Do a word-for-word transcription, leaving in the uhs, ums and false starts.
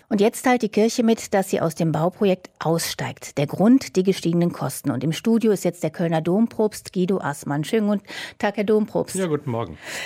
Und jetzt teilt die Kirche mit, dass sie aus dem Bauprojekt aussteigt. Der Grund, die gestiegenen Kosten. Und im Studio ist jetzt der Kölner Dompropst Guido Assmann. Schönen guten Tag, Herr Dompropst. Ja, guten Morgen.